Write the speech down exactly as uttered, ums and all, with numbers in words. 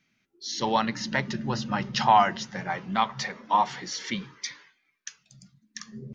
So unexpected was my charge that I knocked him off his feet.